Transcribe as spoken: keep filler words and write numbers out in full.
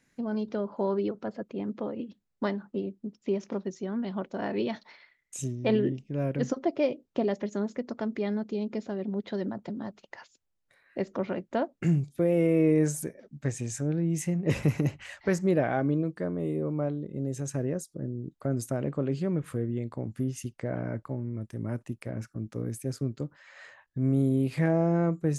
Qué bonito hobby o pasatiempo y bueno, y si es profesión, mejor todavía. El, Sí, claro. Resulta que, que las personas que tocan piano tienen que saber mucho de matemáticas. ¿Es correcto? Pues, pues eso le dicen. Pues mira, a mí nunca me ha ido mal en esas áreas. En- cuando estaba en el colegio me fue bien con física, con matemáticas, con todo este asunto. Mi hija, pues